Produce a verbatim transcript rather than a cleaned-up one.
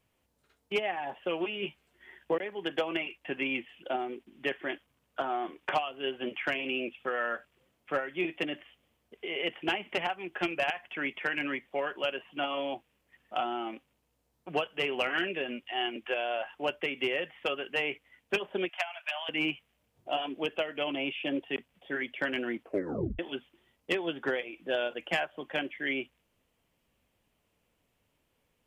Yeah, so we were able to donate to these um, different um, causes and trainings for our, for our youth, and it's it's nice to have them come back to return and report, let us know um, what they learned and, and uh, what they did, so that they feel some accountability um, with our donation to, to return and report. It was it was great. Uh, the Castle Country